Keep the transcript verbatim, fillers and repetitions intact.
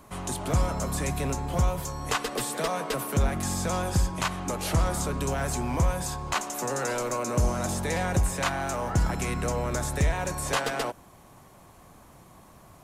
This blunt, I'm taking a puff. I'm stuck, I feel like it's us. No trust, so do as you must. For real, don't know when I stay out of town. I get dough when I stay out of town.